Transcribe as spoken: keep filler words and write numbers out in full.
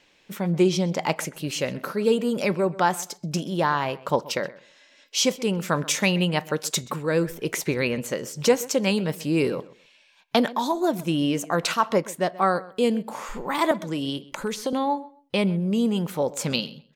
From vision to execution, creating a robust D E I culture, shifting from training efforts to growth experiences, just to name a few. And all of these are topics that are incredibly personal and meaningful to me.